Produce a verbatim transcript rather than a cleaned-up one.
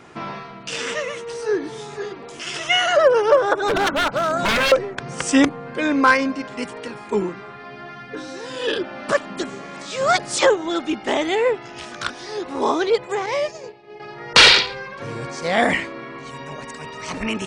Simple-minded little fool. But the future will be better, won't it, Ren? Future? You know what's going to happen in the